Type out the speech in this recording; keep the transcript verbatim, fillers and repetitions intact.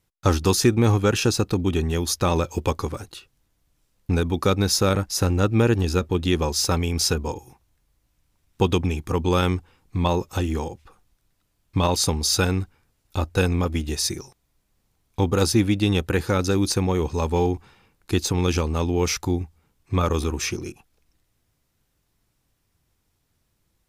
Až do siedmeho verša sa to bude neustále opakovať. Nebukadnesar sa nadmerne zapodieval samým sebou. Podobný problém mal aj Jób. Mal som sen a ten ma vydesil. Obrazy videnia prechádzajúce mojou hlavou, keď som ležal na lôžku, ma rozrušili.